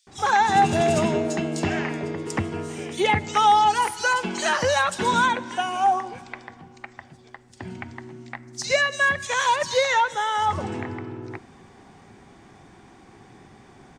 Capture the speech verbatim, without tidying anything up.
Y el corazón tras la puerta llama que llama.